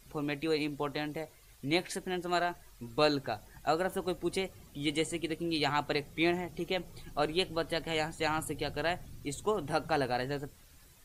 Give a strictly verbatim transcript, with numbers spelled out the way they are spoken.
Formative important है। Next friends हमारा बल का, अगर आपसे कोई पूछे कि ये जैसे कि देखेंगे यहाँ पर एक पेड़ है, ठीक है, और ये एक बच्चा क्या है यहाँ से यहाँ से क्या कर रहा है, इसको धक्का लगा रहा है, जैसे